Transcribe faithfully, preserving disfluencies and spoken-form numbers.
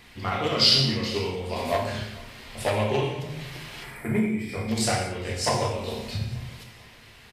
Már olyan súlyos dolgok vannak a falakon, hogy mégiscsak muszáj volt egy szakadatot